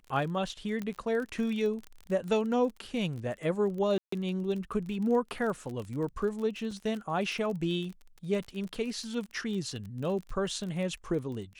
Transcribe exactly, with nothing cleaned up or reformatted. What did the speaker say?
I must here declare to you that though no king that ever was in England could be more careful of your privileges than I shall be, yet in cases of treason no person has privilege.